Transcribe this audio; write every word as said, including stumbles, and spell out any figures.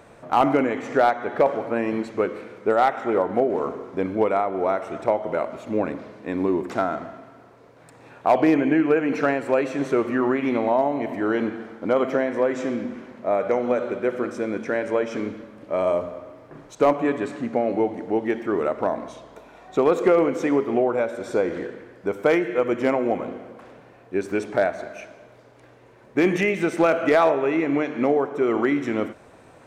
I'm going to extract a couple things, but there actually are more than what I will actually talk about this morning in lieu of time. I'll be in the New Living Translation, so if you're reading along, if you're in another translation, uh, don't let the difference in the translation uh, stump you. Just keep on. We'll, we'll get through it, I promise. So let's go and see what the Lord has to say here. The faith of a gentlewoman is this passage. Then Jesus left Galilee and went north to the region of